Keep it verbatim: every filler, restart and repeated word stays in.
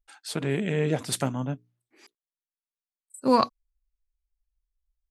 Så det är jättespännande. Så